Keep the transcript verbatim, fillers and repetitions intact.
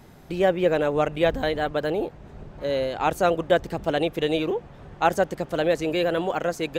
Diya biya kana wardiya ta'anii dhaabbatanii aarsaan guddaatti kaffalanii fidaniiru. Aarsaatti kaffalamee asiin ga'e kana immoo arras